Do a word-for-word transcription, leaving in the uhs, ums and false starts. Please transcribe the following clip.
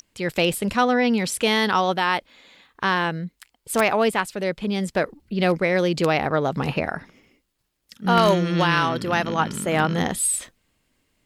your face and coloring, your skin, all of that. Um, so I always ask for their opinions, but, you know, rarely do I ever love my hair. Oh, mm. wow. Do I have a lot to say on this?